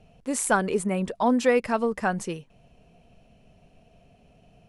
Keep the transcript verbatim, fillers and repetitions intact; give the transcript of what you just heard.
This son is named Andre Cavalcanti.